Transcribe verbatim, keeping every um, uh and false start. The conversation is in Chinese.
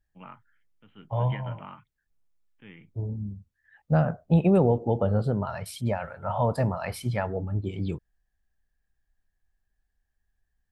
啦，就是直接的拉。哦，对。嗯，那因因为我我本身是马来西亚人，然后在马来西亚我们也有